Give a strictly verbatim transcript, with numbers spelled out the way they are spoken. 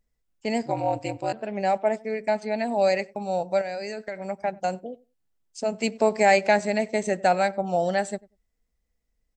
¿Tienes como tiempo determinado para escribir canciones o eres como, bueno, he oído que algunos cantantes son tipo que hay canciones que se tardan como una semana